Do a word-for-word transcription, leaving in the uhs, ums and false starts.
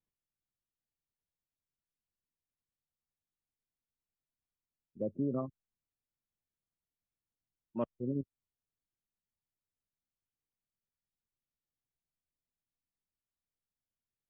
ده اكيد اه. مارتينيز.